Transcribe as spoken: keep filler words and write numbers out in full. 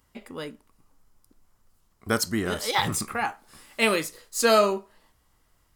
like that's B S. Yeah, it's crap. Anyways, so